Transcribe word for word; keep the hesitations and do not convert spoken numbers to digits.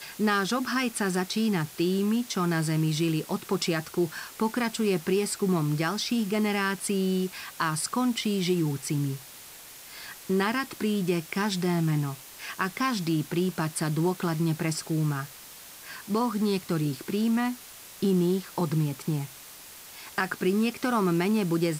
Náš obhajca začína tými, čo na Zemi žili od počiatku, pokračuje prieskumom ďalších generácií a skončí žijúcimi. Na rad príde každé meno a každý prípad sa dôkladne preskúma. Boh niektorých príjme, iných odmietne. Ak pri niektorom mene bude